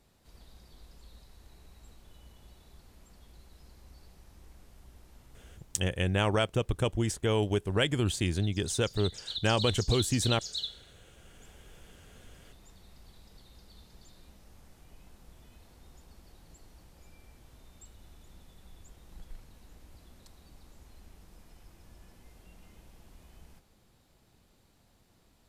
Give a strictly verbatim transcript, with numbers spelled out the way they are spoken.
And now wrapped up a couple weeks ago with the regular season. You get set for now a bunch of postseason opportunities.